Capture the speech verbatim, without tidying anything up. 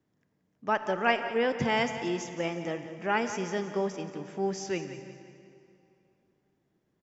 But the right real test is when the dry season goes into full swing.